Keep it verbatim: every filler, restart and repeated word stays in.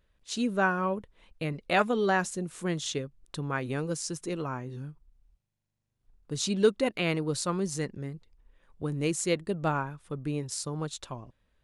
She vowed an everlasting friendship to my younger sister Eliza, but she looked at Annie with some resentment when they said goodbye for being so much taller.